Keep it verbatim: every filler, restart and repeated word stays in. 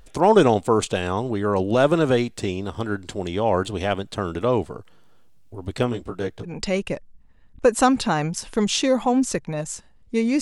Thrown it on first down. We are eleven of eighteen, one hundred twenty yards. We haven't turned it over. We're becoming predictable. Didn't take it. But sometimes, from sheer homesickness, you use